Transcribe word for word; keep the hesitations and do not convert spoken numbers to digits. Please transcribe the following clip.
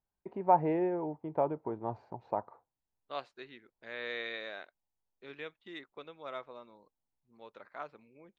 Tem que varrer o quintal depois. Nossa, é um saco. Nossa, terrível. É... Eu lembro que quando eu morava lá no... numa outra casa, muito